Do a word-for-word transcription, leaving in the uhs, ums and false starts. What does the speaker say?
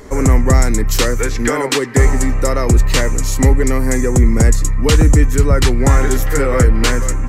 When I'm riding the traffic, got a boy dead cause he thought I was capping. Smoking on him, yeah, we matching. What it bitch just like a wine, just feel like magic.